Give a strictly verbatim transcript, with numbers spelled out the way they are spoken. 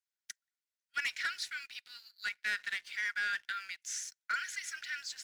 when it comes from people like that that I care about, um, it's honestly sometimes just